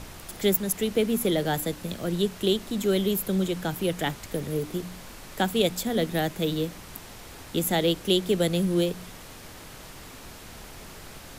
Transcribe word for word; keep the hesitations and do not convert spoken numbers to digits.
Christmas tree पे भी इसे लगा सकते हैं। और ये क्ले की ज्वेलरीज तो मुझे काफ़ी अट्रैक्ट कर रही थी, काफ़ी अच्छा लग रहा था। ये ये सारे क्ले के बने हुए